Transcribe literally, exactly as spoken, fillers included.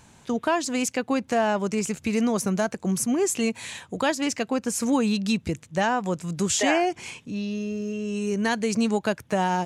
У каждого есть какой-то, вот если в переносном, да, таком смысле, у каждого есть какой-то свой Египет, да, вот в душе, да. И надо из него как-то